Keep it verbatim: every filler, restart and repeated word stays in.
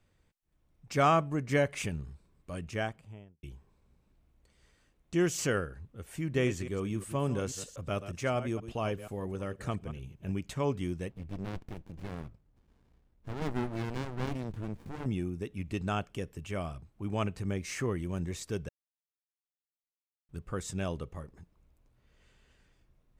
Job Rejection by Jack Handey. Dear Sir, a few days ago you phoned us about the job you applied for with our company, and we told you that you did not get the job. However, we are now writing to inform you that you did not get the job. We wanted to make sure you understood that. The Personnel Department.